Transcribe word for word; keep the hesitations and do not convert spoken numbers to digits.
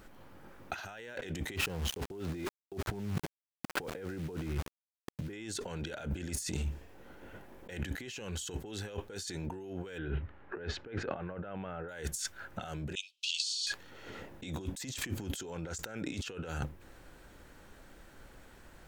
higher education suppose dey open for everybody based on their ability. Education suppose help person grow well, respect another man right and bring peace. E go teach people to understand each other